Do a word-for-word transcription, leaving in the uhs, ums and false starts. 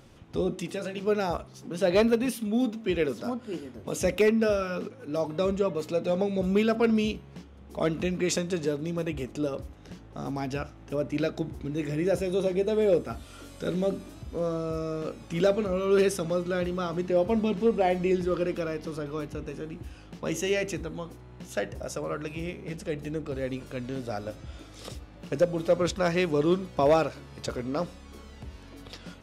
तो तिच्यासाठी पण सगळ्यांसाठी स्मूथ पिरियड होता. मग सेकंड लॉकडाऊन जेव्हा बसलं तेव्हा मग मम्मीला पण मी कॉन्टेंट क्रिएशनच्या जर्नीमध्ये घेतलं माझ्या. तेव्हा तिला खूप म्हणजे घरीच असायचो सगळे तर वेळ होता, तर मग तिला पण हळूहळू हे समजलं आणि मग आम्ही तेव्हा पण भरपूर ब्रँड डील्स वगैरे करायचो, सगळं व्हायचं, त्याच्यानी पैसे यायचे. तर मग सेट असं मला वाटलं की हे हेच कंटिन्यू करूया आणि कंटिन्यू झालं. याचा पुढचा प्रश्न आहे वरुण पवार याच्याकडनं.